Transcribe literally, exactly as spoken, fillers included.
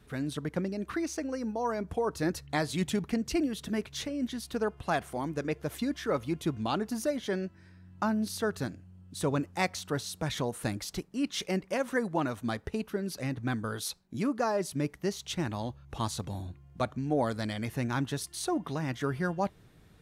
Friends are becoming increasingly more important as YouTube continues to make changes to their platform that make the future of YouTube monetization uncertain. So an extra special thanks to each and every one of my patrons and members. You guys make this channel possible. But more than anything, I'm just so glad you're here watching.